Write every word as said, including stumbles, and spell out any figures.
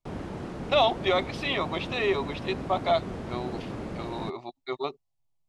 Não, pior que sim, eu gostei, eu gostei do macaco. Eu, eu, eu vou, eu vou.